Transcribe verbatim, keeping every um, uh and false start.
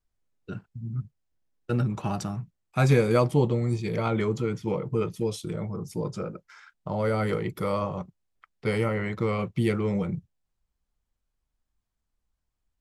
是，嗯真的很夸张。而且要做东西，要留着做，或者做实验，或者做这的，然后要有一个，对，要有一个毕业论文。